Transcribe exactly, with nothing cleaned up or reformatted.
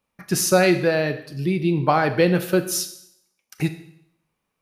to say that leading by benefits, it